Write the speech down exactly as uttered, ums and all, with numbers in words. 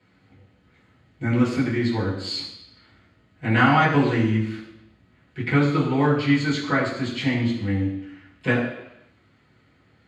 Then listen to these words. And now I believe, because the Lord Jesus Christ has changed me, that